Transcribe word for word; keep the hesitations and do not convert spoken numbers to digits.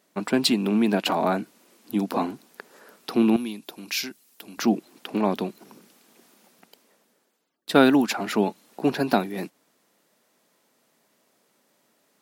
专尽农民的早安、牛棚，同农民同吃、同住、同劳动。教育路常说，共产党员